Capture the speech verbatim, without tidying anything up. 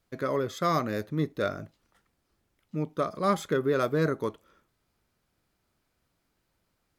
eikä ole saaneet mitään. Mutta laske vielä verkot